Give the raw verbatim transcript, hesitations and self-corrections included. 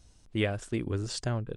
The athlete was astounded.